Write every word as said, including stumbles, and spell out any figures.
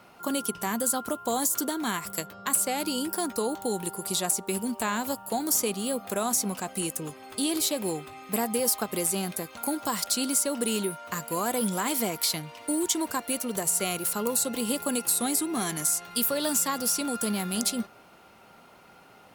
conectadas ao propósito da marca. A série encantou o público que já se perguntava como seria o próximo capítulo. E ele chegou. Bradesco apresenta Compartilhe Seu Brilho, agora em live action. O último capítulo da série falou sobre reconexões humanas e foi lançado simultaneamente em